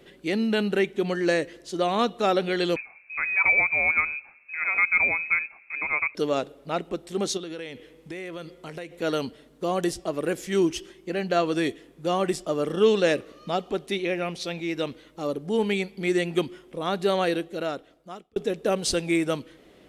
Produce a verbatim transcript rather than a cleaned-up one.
என்றென்றைக்குமுள்ள சதா காலங்களிலும் நாற்பத்தி திரும்ப சொல்லுகிறேன், தேவன் அடைக்கலம். God is our refuge. இரண்டாவது, God is our ruler. நாற்பத்தி ஏழாம் சங்கீதம், அவர் பூமியின் மீதெங்கும் ராஜாவாய் இருக்கிறார். நாற்பத்தி எட்டாம் சங்கீதம்,